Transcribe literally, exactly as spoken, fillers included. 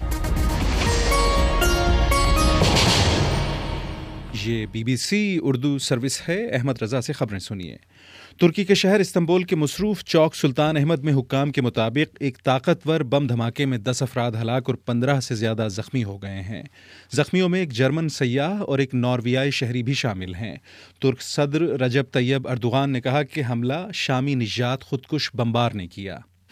ये BBC Urdu service है। अहमद रजा से खबरें सुनिए। तुर्की के शहर इस्तांबुल के मसरूफ चौक सुल्तान अहमद में हुक्काम के मुताबिक एक ताकतवर बम धमाके में दस अफराद हलाक और पंद्रह से ज़्यादा ज़ख्मी हो गए हैं। ज़ख्मियों में एक जर्मन सयाह और एक नॉर्वियाई शहरी भी शामिल हैं। तुर्क सदर रजब तैयब अर्दोगान ने कहा कि हमला शामी निजात खुदकुश बमबार ने किया।